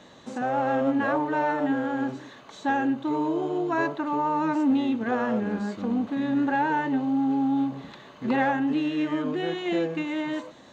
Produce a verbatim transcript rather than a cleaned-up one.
Senaulana santo patrono mi brana, son cum brano, grandi udeke